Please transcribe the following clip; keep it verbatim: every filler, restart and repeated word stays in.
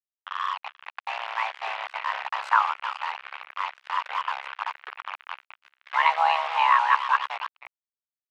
Wanna go in there?